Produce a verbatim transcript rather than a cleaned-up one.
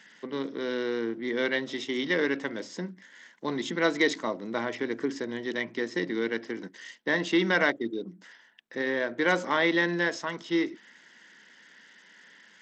Bunu e, bir öğrenci şeyiyle öğretemezsin. Onun için biraz geç kaldın. Daha şöyle kırk sene önce denk gelseydik öğretirdin. Ben şeyi merak ediyorum. E, biraz ailenle sanki